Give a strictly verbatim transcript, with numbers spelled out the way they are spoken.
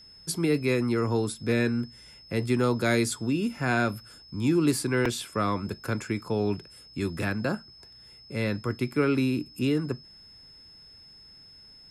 It's me again, your host Ben. And you know, guys, we have new listeners from the country called Uganda, and particularly in the